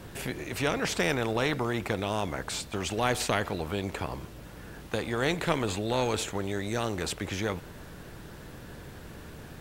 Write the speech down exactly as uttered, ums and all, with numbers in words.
If, if you understand in labor economics, there's life cycle of income, that your income is lowest when you're youngest because you have